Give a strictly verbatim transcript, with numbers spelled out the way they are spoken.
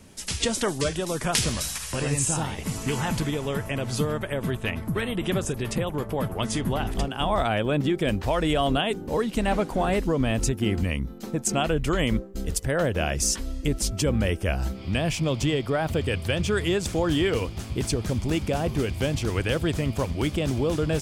Just a regular customer, but inside, you'll have to be alert and observe everything, ready to give us a detailed report once you've left. On our island, you can party all night, or you can have a quiet, romantic evening. It's not a dream, it's paradise. It's Jamaica. National Geographic Adventure is for you. It's your complete guide to adventure with everything from weekend wilderness